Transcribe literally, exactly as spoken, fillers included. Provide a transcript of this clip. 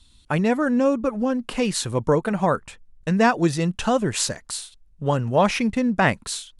I never knowed but one case of a broken heart, and that was in t'other sex, one Washington Banks.